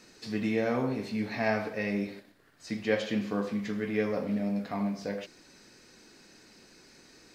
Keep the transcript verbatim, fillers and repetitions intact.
video. If you have a suggestion for a future video, let me know in the comment section.